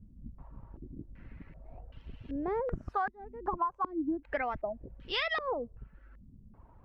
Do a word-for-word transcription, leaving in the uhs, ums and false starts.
मैं सोच रहा था घमासान युद्ध करवाता हूँ। ये लो